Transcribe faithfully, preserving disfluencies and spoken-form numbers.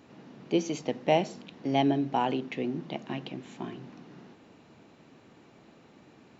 This is the best lemon barley drink that I can find.